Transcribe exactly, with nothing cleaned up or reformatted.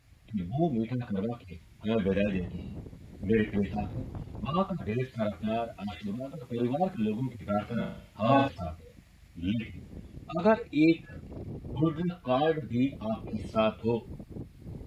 वो मीठा करवा के हमें विदाई देती है। मेरे प्रिय साथियों, माँ का ढेर सारा प्यार, आशीर्वाद और परिवार के लोगों की प्रार्थना हमारे साथ है। लेकिन अगर एक गोल्डन कार्ड भी आपके साथ हो